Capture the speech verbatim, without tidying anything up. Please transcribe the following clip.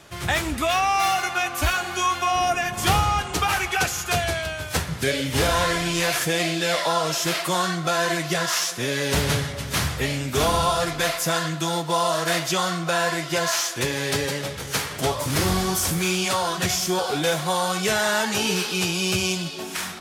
انگار به تن دوباره جان برگشته، دلگرمی خیلی عاشقان برگشته، انگار به تن دوباره جان برگشته، ققنوس میان شعله های این